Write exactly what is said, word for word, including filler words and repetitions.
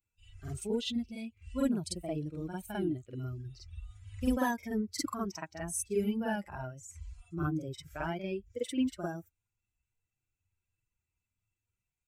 Unfortunately, we're not available by phone at the moment. You're welcome to contact us during work hours, Monday to Friday between twelve